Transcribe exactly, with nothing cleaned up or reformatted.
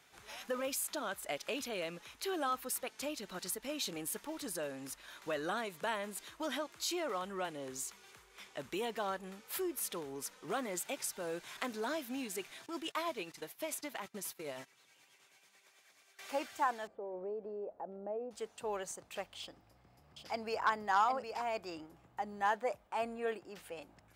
The race starts at eight a m to allow for spectator participation in supporter zones, where live bands will help cheer on runners. A beer garden, food stalls, runners' expo and live music will be adding to the festive atmosphere. Cape Town is already a major tourist attraction, and we are now we adding another annual event.